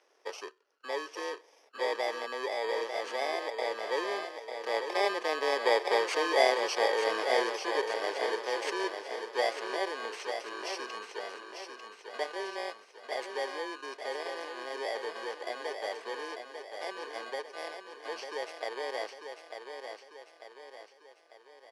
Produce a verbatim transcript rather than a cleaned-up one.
Major ببرنامه اول غزل آماده در کانتان را با کارشن در مشاعران آیشی به تنظر ترسید و اثنار موسیقی شیرین زن بهرین از دریای بیقرار هنر ادبیات اندر برداری همین اندر هم مشکل از پرور است